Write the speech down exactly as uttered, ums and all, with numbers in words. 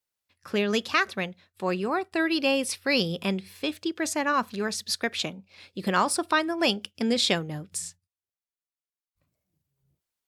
Clearly Catherine for your thirty days free and fifty percent off your subscription. You can also find the link in the show notes.